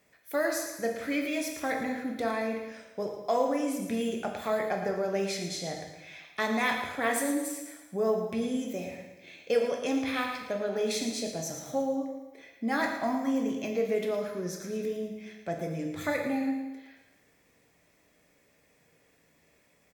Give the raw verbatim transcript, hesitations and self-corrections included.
First, the previous partner who died will always be a part of the relationship, and that presence will be there. It will impact the relationship as a whole, not only the individual who is grieving, but the new partner,